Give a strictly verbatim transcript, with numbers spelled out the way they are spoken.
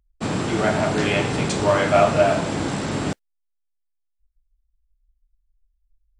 You won't have really anything to worry about there.